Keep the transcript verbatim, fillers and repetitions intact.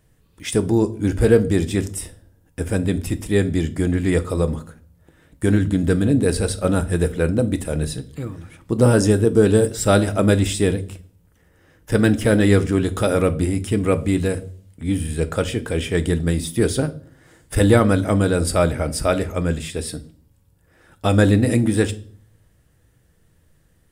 İşte bu ürperen bir cilt, efendim titreyen bir gönüllü yakalamak. Gönül gündeminin de esas ana hedeflerinden bir tanesi. Eyvallah. Bu daha ziyade böyle salih amel işleyerek femen kâne yercu likâe rabbihi, kim Rabbi ile yüz yüze karşı karşıya gelmeyi istiyorsa felyamel amelen salihan, salih amel işlesin. Amelini en güzel